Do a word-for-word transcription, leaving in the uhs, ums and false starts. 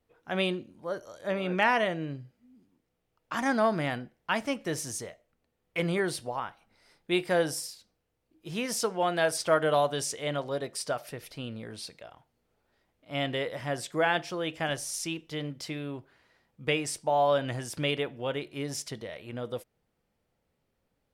I mean, I mean, Madden, I don't know, man. I think this is it. And here's why. Because he's the one that started all this analytic stuff fifteen years ago. And it has gradually kind of seeped into baseball and has made it what it is today. You know, the